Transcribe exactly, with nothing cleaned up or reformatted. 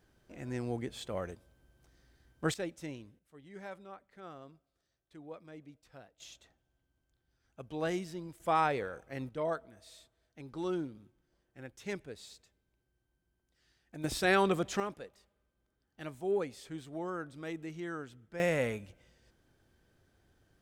and then we'll get started. Verse eighteen, for you have not come to what may be touched, a blazing fire and darkness and gloom and a tempest and the sound of a trumpet and a voice whose words made the hearers beg.